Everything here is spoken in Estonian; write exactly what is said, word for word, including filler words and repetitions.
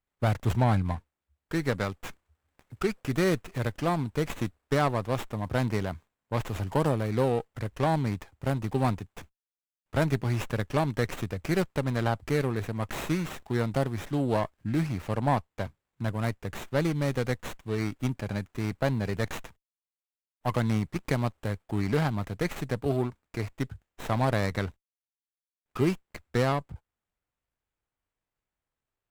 väärtusmaailma. Kõigepealt, kõik ideed ja reklaamtekstid peavad vastama brändile. Vastasel korral ei loo reklaamid brändi kuvandit. Brändipõhiste reklaamtekstide kirjutamine läheb keerulisemaks siis, kui on tarvis luua lühiformaate, nagu näiteks välimeediatekst või interneti bänneri tekst. Aga nii pikemate kui lühemate tekstide puhul kehtib sama reegel. Kõik peab